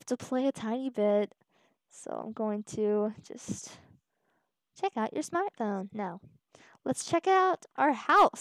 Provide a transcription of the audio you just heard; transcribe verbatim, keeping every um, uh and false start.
to play a tiny bit. So I'm going to just check out your smartphone. Now, let's check out our house.